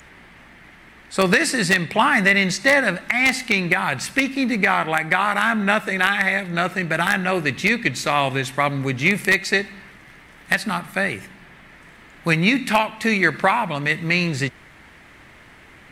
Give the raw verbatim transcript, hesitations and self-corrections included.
So this is implying that instead of asking God, speaking to God like, God, I'm nothing, I have nothing, but I know that you could solve this problem. Would you fix it? That's not faith. When you talk to your problem, it means that